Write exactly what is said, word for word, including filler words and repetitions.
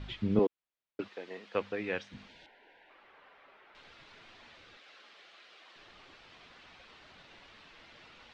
Şimdi oturup hani kafayı yersin.